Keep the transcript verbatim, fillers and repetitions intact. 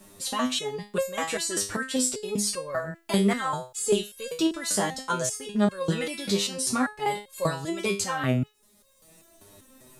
satisfaction with mattresses purchased in-store. And now, save fifty percent on the Sleep Number limited edition smart bed for a limited time.